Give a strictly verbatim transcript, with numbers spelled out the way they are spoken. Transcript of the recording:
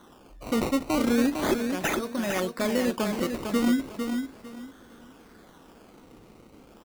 José Ruiz se casó con el alcalde de Concepción